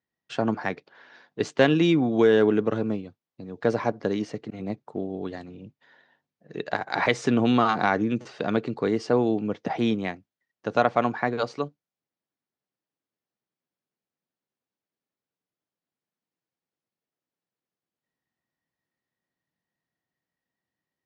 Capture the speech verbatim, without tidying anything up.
مش عنهم حاجة. ستانلي و والإبراهيمية، يعني وكذا حد ألاقيه ساكن هناك، ويعني أ أحس إن هُم قاعدين في أماكن كويسة ومرتاحين يعني. أنت تعرف عنهم حاجة أصلًا؟